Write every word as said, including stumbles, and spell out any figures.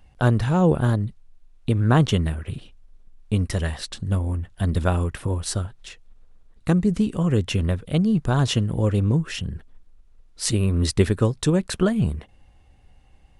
and how an imaginary interest known and avowed for such can be the origin of any passion or emotion seems difficult to explain.